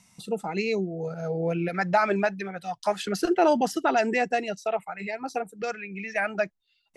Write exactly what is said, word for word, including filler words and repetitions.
مصروف عليه والدعم المادي ما بيتوقفش. بس انت لو بصيت على انديه تانية اتصرف عليه، يعني مثلا في الدوري الانجليزي عندك